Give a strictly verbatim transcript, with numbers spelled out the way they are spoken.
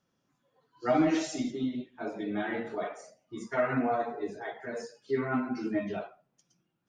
Ramesh Sippy has been married twice; his current wife is actress Kiran Juneja.